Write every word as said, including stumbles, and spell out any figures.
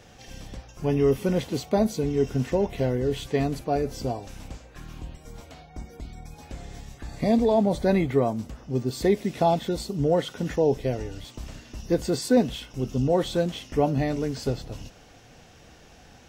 When you are finished dispensing, your control carrier stands by itself. Handle almost any drum with the safety-conscious Morse control carriers. It's a cinch with the Morse Cinch drum handling system.